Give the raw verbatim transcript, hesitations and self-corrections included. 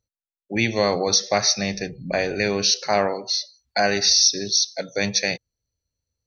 Weaver was fascinated by Lewis Carroll's "Alice's Adventure".